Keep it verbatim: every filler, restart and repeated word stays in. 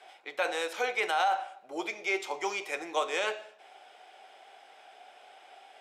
일단은 설계나 모든 게 적용이 되는 거는